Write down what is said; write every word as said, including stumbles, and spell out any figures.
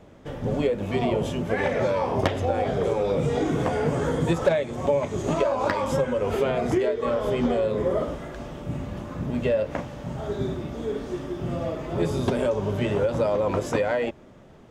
But we had the video shoot for this thing. This thing is going. This thing is bonkers. We got like some of the finest goddamn female. We got. This is a hell of a video. That's all I'm gonna say. I ain't.